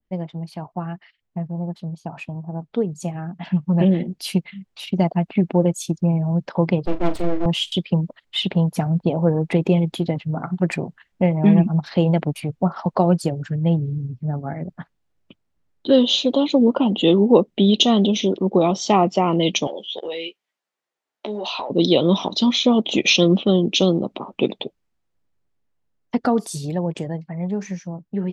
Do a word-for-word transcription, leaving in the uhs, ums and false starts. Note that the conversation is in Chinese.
那个什么小花，还有那个什么小生他的对家，然后呢、嗯、去去在他剧播的期间，然后投给这个这个视频视频讲解或者追电视剧的什么 U P 主，然后让他们黑那部剧，哇，好高级！我说那你现在玩的。对，是，但是我感觉如果 B 站就是如果要下架那种所谓不好的言论，好像是要举身份证的吧，对不对？太高级了，我觉得，反正就是说有